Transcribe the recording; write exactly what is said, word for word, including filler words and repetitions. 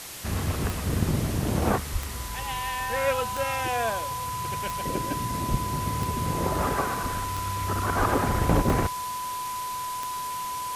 Hey, what's up?